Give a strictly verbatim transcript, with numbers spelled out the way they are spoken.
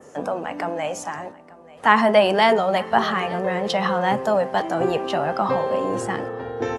都唔係咁理想，但係佢哋咧努力不懈咁樣，最後咧都會畢到業，做一個好嘅醫生。